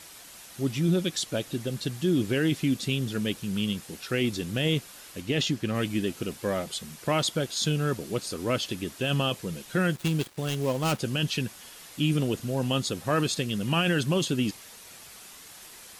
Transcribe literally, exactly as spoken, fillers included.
Would you have expected them to do? Very few teams are making meaningful trades in May. I guess you can argue they could have brought up some prospects sooner, but what's the rush to get them up when the current team is playing well? Not to mention, even with more months of harvesting in the minors, most of these